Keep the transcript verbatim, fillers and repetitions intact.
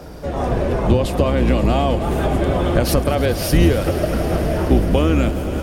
do Hospital Regional, essa travessia urbana